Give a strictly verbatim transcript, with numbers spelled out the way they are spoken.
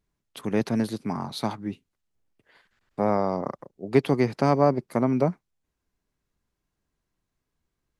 ولقيتها نزلت مع صاحبي. ف... وجيت واجهتها بقى بالكلام ده.